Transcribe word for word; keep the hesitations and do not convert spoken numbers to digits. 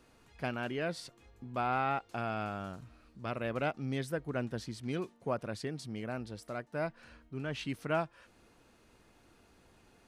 Canàries va, eh, va rebre més de quaranta-sis mil quatre-cents migrants. Es tracta d'una xifra